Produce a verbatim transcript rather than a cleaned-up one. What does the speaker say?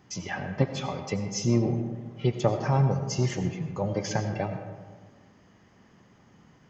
時限的財政支援，協助他們支付員工的薪金